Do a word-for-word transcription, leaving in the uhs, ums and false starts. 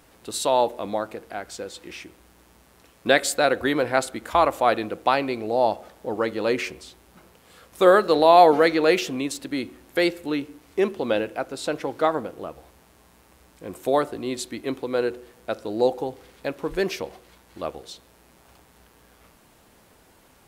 to solve a market access issue. Next, that agreement has to be codified into binding law or regulations. Third, the law or regulation needs to be faithfully implemented at the central government level. And fourth, it needs to be implemented at the local and provincial levels.